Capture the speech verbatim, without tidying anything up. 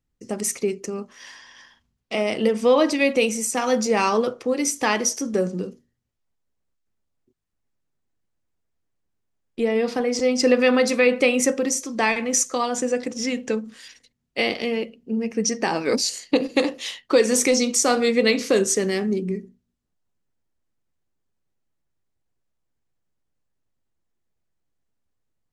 Estava escrito, é, levou advertência em sala de aula por estar estudando. E aí eu falei, gente, eu levei uma advertência por estudar na escola, vocês acreditam? É, é inacreditável. Coisas que a gente só vive na infância, né, amiga?